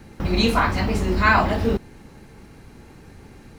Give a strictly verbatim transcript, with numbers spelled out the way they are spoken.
อยู่ดีฝากฉันไปซื้อข้าวนั่นคือ